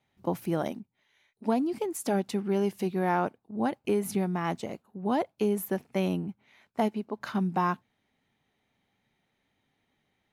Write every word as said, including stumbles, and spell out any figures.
feeling. When you can start to really figure out what is your magic, what is the thing that people come back